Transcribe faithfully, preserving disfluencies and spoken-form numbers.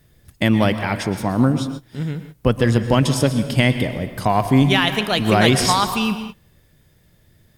and like actual farmers. Mm-hmm. But there's a bunch of stuff you can't get, like coffee. Yeah, I think like, rice, like coffee,